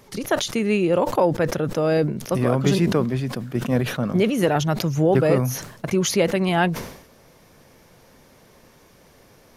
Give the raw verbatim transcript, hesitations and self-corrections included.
tridsaťštyri rokov, Petr, to je... To, jo, akože, beží to, beží to pekne rýchle. No. Nevyzeráš na to vôbec. Ďakujem. A ty už si aj tak nejak